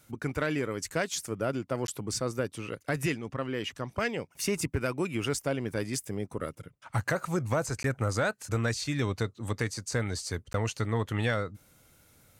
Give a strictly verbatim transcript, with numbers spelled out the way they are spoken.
контролировать качество, да, для того, чтобы создать уже отдельную управляющую компанию, все эти педагоги уже стали методистами и кураторами. А как вы двадцать лет назад доносили вот, это, вот эти ценности? Потому что, ну, вот у меня